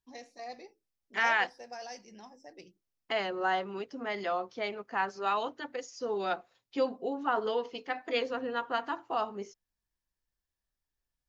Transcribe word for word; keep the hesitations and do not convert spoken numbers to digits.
recebe, ah, você vai lá e diz, não recebi. Ela é muito melhor, que aí, no caso, a outra pessoa, que o, o valor fica preso ali na plataforma.